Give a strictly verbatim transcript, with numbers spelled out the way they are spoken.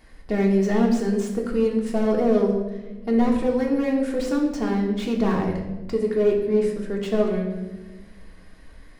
During his absence the queen fell ill, and after lingering for some time she died, to the great grief of her children.